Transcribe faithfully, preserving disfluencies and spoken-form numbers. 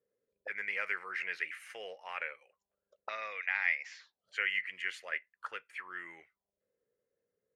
and then the other version is a full auto. Oh, nice. So you can just, like, clip through